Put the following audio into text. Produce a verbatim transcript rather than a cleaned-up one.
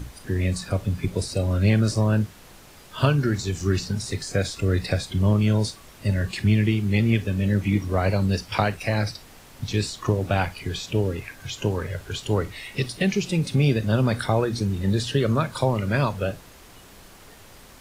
experience helping people sell on Amazon, hundreds of recent success story testimonials in our community, many of them interviewed right on this podcast. Just scroll back here, story after story after story. It's interesting to me that none of my colleagues in the industry, I'm not calling them out, but